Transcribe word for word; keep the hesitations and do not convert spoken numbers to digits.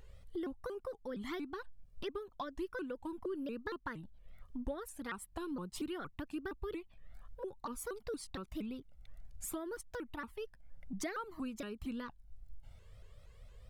ଲୋକଙ୍କୁ ଓହ୍ଲାଇବା ଏବଂ ଅଧିକ ଲୋକଙ୍କୁ ନେବା ପାଇଁ ବସ୍ ରାସ୍ତା ମଝିରେ ଅଟକିବା ପରେ ମୁଁ ଅସନ୍ତୁଷ୍ଟ ଥିଲି। ସମସ୍ତ ଟ୍ରାଫିକ୍ ଜାମ୍ ହୋଇଯାଇଥିଲା।